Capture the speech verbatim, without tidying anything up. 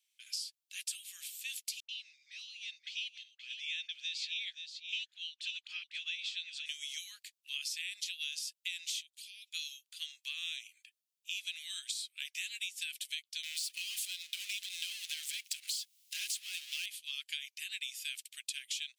That's over fifteen million people by the end of this year, equal to the populations of New York, Los Angeles, and Chicago combined. Even worse, identity theft victims often don't even know they're victims. That's why LifeLock Identity Theft Protection